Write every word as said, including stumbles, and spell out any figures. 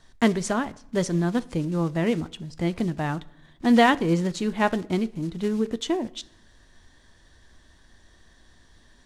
And besides, there's another thing you're very much mistaken about, and that is that you haven't anything to do with the church.